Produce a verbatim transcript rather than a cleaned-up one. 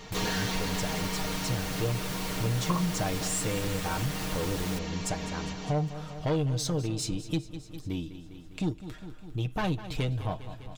我们屯在在正中，文昌在西南，桃园在南方。好用数字是一、二、九。礼拜天吼，